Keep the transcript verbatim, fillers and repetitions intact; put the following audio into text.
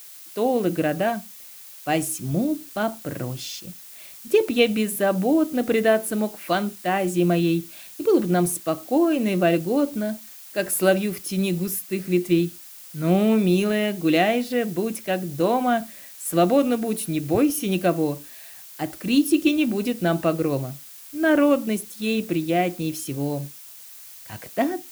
Столы, города. Возьму попроще, где б я беззаботно предаться мог фантазии моей, и было бы нам спокойно и вольготно, как соловью в тени густых ветвей. Ну, милая, гуляй же, будь как дома, свободно будь, не бойся никого. От критики не будет нам погрома. Народность ей приятнее всего. Когда